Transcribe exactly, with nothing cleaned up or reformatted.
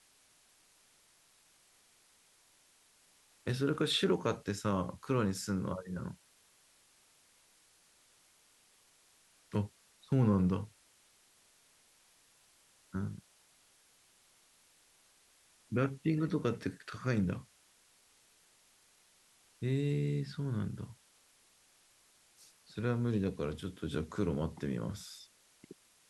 え、それか白買ってさ、黒にすんのありなの？あ、そうなんだ。うん。ラッピングとかって高いんだ。ええー、そうなんだ。それは無理だから、ちょっとじゃあ黒待ってみます。